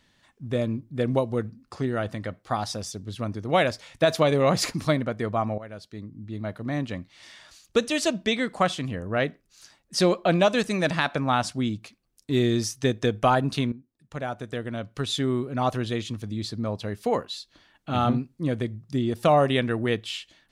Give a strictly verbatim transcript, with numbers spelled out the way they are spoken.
than than what would clear, I think, a process that was run through the White House. That's why they would always complain about the Obama White House being being micromanaging. But there's a bigger question here, right? So another thing that happened last week is that the Biden team put out that they're going to pursue an authorization for the use of military force. Mm-hmm. Um, you know, the the authority under which